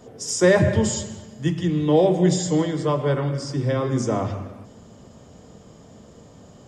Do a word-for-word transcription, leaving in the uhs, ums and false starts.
certos de que novos sonhos haverão de se realizar.